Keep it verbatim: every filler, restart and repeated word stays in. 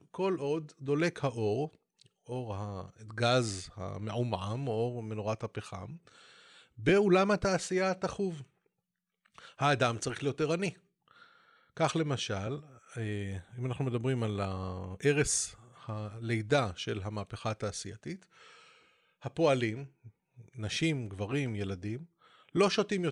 כל עוד דולק האור, אור הגז המעומעם, אור מנורת הפחם, באולם התעשייה התחוב. האדם צריך להיות ערני. כך למשל, אם אנחנו מדברים על הערש הלידה של המהפכה התעשייתית, הפועלים, נשים, גברים, ילדים, לא שותים